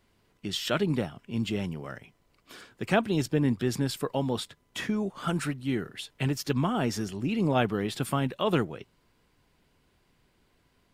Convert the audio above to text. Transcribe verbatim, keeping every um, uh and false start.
is shutting down in January. The company has been in business for almost two hundred years, and its demise is leading libraries to find other ways